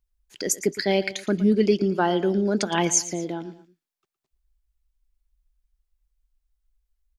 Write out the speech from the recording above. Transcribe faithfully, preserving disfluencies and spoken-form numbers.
ist geprägt von hügeligen Waldungen und Reisfeldern.